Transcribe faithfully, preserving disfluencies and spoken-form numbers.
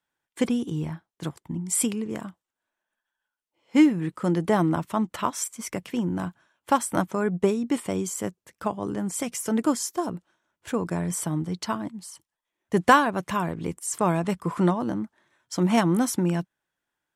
för det är drottning Silvia. Hur kunde denna fantastiska kvinna fastna för babyfacet Karl den sextonde Gustav, frågar Sunday Times. Det där var tarvligt, svarar Veckojournalen, som hämnas med att